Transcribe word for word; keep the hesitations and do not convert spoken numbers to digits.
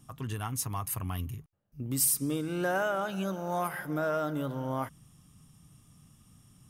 अतुल जनान समात फरमाएंगे। बिस्मिल्लाहिर्रहमानिर्रहीम।